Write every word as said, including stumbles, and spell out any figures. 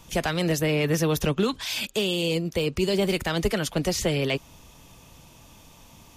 también desde, desde vuestro club. Eh, te pido ya directamente que nos cuentes eh, la